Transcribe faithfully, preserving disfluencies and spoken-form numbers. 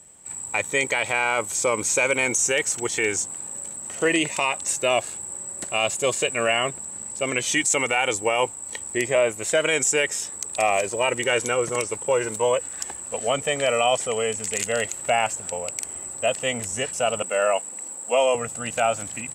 I think I have some seven N six, which is pretty hot stuff, uh, still sitting around. So I'm going to shoot some of that as well, because the seven N six, uh, as a lot of you guys know, is known as the poison bullet. But one thing that it also is, is a very fast bullet. That thing zips out of the barrel well over three thousand feet